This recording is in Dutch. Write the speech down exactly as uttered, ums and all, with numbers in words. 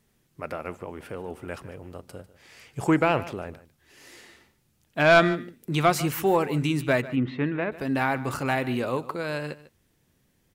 Maar daar heb ik wel weer veel overleg mee om dat uh, in goede banen te leiden. Um, je was hiervoor in dienst bij Team Sunweb en daar begeleidde je ook uh,